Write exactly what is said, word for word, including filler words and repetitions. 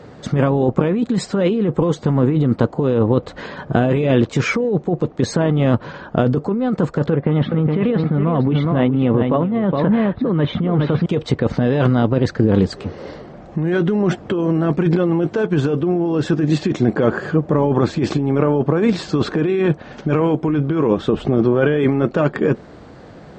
с мирового правительства, или просто мы видим такое вот реалити-шоу по подписанию документов, которые, конечно, интересны, но обычно не выполняются. Ну, начнем со скептиков, наверное, Борис Кагарлицкий. Ну, я думаю, что на определенном этапе задумывалось это действительно как прообраз, если не мирового правительства, скорее мирового политбюро. Собственно говоря, именно так это